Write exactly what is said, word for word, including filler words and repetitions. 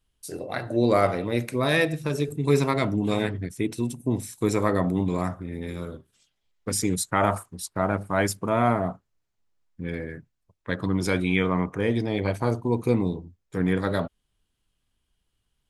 Você largou lá, velho. Mas que lá é de fazer com coisa vagabunda, né? É feito tudo com coisa vagabunda lá. É, tipo assim, os cara, os cara faz pra, pra economizar dinheiro lá no prédio, né? E vai faz, colocando torneiro vagabundo.